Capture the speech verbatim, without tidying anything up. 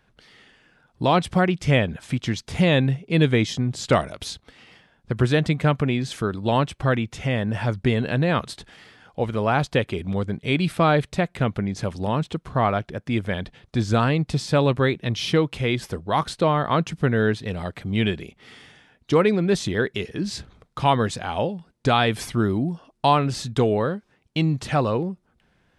Launch Party ten features ten innovation startups. The presenting companies for Launch Party ten have been announced. Over the last decade, more than eighty-five tech companies have launched a product at the event designed to celebrate and showcase the rockstar entrepreneurs in our community. Joining them this year is Commerce Owl, Dive Through, Honest Door, Intello,